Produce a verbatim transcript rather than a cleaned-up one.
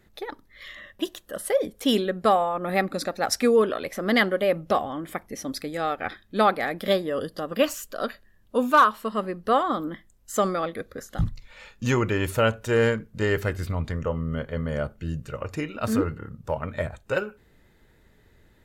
riktar sig till barn och hemkunskapslärare, skolor liksom, men ändå det är barn faktiskt som ska göra, laga grejer utav rester. Och varför har vi barn som målgrupp, Rustan? Jo, det är för att eh, det är faktiskt någonting de är med att bidra till. Alltså mm. barn äter.